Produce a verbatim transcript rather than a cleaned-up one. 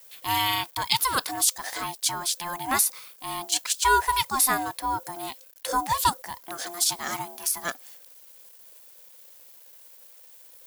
えーと、いつも楽しく拝聴しております。えー、塾長ふみこさんのトークに、飛ぶ族の話があるんですが、